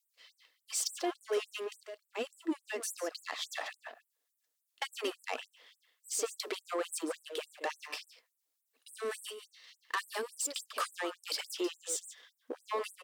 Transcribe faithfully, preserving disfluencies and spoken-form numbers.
I started believing that maybe we weren't so attached to her. Anyway, it seemed to be no easy way to get her back. Only our youngest kid crying bitter tears, longing